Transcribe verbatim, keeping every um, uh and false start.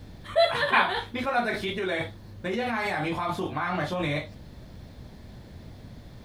นี่กำลังจะคิดอยู่เลยแล้วยังไงอ่ะมีความสุขมากไหมช่วงนี้